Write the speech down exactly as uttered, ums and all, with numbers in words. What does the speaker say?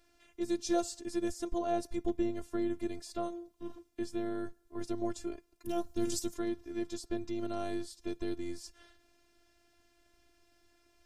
Is it just, is it as simple as people being afraid of getting stung? Mm-hmm. Is there, or is there more to it? No, they're just afraid, they've just been demonized, that they're these